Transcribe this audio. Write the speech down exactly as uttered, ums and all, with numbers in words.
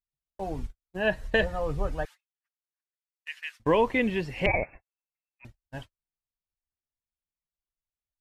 Oh, doesn't always work. Like if it's broken, just hit.